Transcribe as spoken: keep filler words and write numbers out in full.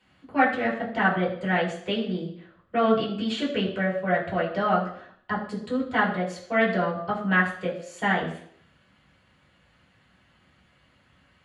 Quarter of a tablet thrice daily, rolled in tissue paper for a toy dog, up to two tablets for a dog of Mastiff size.